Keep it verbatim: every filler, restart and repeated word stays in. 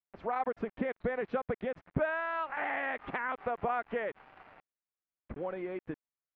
Robertson can't finish up against Bell and count the bucket. twenty-eight to